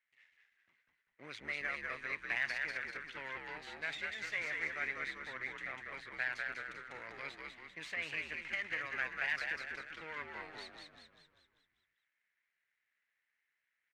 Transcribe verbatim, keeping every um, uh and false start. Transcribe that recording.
was made up of a basket of deplorables. Now, she didn't say everybody who was supporting Trump was a basket of deplorables. You're saying he depended on that basket of deplorables